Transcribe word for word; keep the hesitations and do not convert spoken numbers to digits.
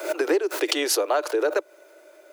で出るってケースはなくて、だいたい